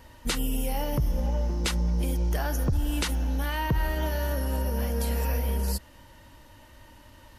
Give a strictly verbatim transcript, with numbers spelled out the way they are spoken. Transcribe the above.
Yeah, it doesn't even matter.